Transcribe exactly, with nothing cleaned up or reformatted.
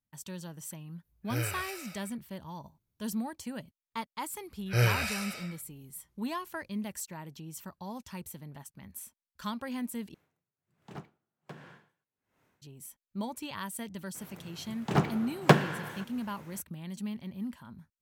investors are the same. One size doesn't fit all. There's more to it. At S and P Dow Jones Indices, we offer index strategies for all types of investments. Comprehensive multi-asset diversification, and new ways of thinking about risk management and income.